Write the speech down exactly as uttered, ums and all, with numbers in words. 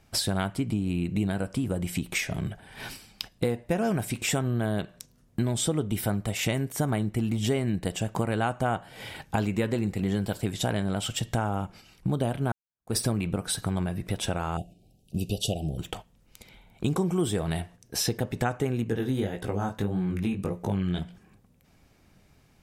appassionati di, di narrativa, di fiction. Eh, però è una fiction eh, non solo di fantascienza, ma intelligente, cioè correlata all'idea dell'intelligenza artificiale nella società moderna. Questo è un libro che secondo me vi piacerà, vi piacerà molto. In conclusione, se capitate in libreria e trovate un libro con